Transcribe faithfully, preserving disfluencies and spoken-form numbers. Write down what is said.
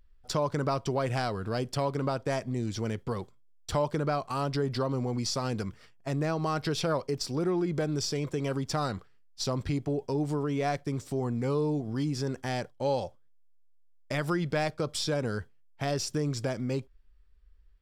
talking about Dwight Howard, right? Talking about that news when it broke. Talking about Andre Drummond when we signed him. And now Montrezl Harrell. It's literally been the same thing every time. Some people overreacting for no reason at all. Every backup center has things that make